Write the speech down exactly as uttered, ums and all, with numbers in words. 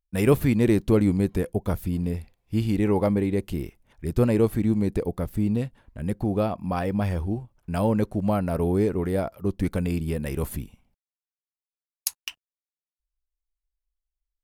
Nairobi nĩ rĩtwa riumĩte ũkabi-inĩ, hihi rĩrũgamĩrĩire kĩ? Rĩtwa Nairobi riumĩte ũkabi-inĩ na nĩ kuga maĩ mahehu, na ũũ nĩ kumana na rũĩ rũrĩa rũtuĩkanĩirie Nairobi.